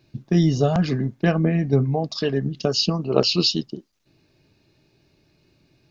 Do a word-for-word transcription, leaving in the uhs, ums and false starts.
Le paysage lui permet de montrer les mutations de la société.